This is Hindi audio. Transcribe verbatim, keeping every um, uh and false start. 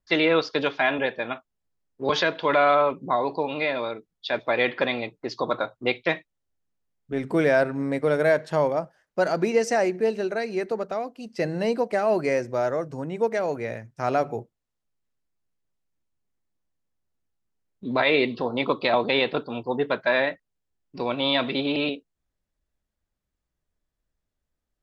चलिए, उसके जो फैन रहते हैं ना, वो शायद थोड़ा भावुक होंगे और शायद परेड करेंगे, किसको पता, देखते हैं। बिल्कुल यार, मेरे को लग रहा है अच्छा होगा। पर अभी जैसे आईपीएल चल रहा है, ये तो बताओ कि चेन्नई को क्या हो गया है इस बार, और धोनी को क्या हो गया है, थाला को। भाई धोनी को क्या हो गया ये तो तुमको भी पता है। धोनी अभी